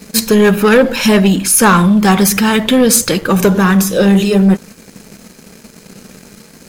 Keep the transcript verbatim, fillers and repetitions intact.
used the reverb-heavy sound that is characteristic of the band's earlier material.